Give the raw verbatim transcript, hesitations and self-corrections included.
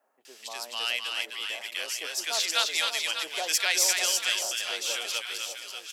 Just mind and like reading the guest list, because she's not the only one. This guy Stillman shows up as